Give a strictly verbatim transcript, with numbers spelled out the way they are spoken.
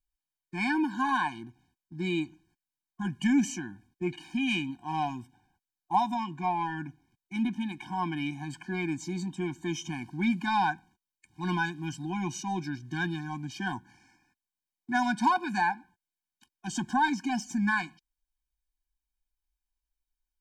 Amhide, the producer, the king of avant-garde independent comedy, has created season two of Fish Tank. We got one of my most loyal soldiers, Dunya, on the show. Now, on top of that, a surprise guest tonight.